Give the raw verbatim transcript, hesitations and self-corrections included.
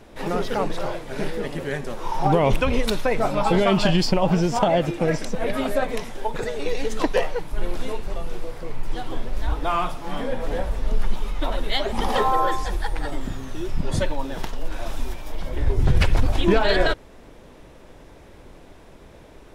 No, it's calm, it's calm. Hey, keep your hands up. Bro. Don't get in the face. We're going to introduce an opposite side. eighteen seconds. Oh, because it's got that. Nah. The second one now. Yeah, yeah.